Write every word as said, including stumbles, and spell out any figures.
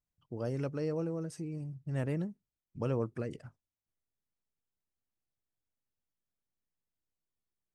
¿Jugáis en la playa voleibol así en arena? Voleibol playa.